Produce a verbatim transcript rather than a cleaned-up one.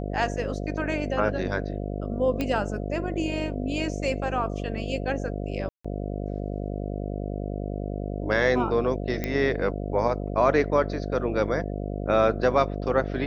ऐसे उसके थोड़े हाँ जी, इधर-उधर हाँ जी। वो भी जा सकते हैं, बट ये ये सेफर ऑप्शन है, ये कर सकती है। मैं इन हाँ। दोनों के लिए अ, बहुत और एक और चीज़ करूँगा मैं अ, जब आप थोड़ा फ्री